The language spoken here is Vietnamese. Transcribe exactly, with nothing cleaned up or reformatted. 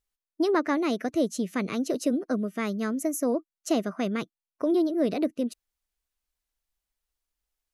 Những báo cáo này có thể chỉ phản ánh triệu chứng ở một vài nhóm dân số, trẻ và khỏe mạnh, cũng như những người đã được tiêm chủng.